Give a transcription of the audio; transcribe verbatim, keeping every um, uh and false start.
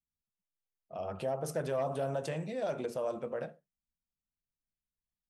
आ, क्या आप इसका जवाब जानना चाहेंगे या अगले सवाल पे बढ़े?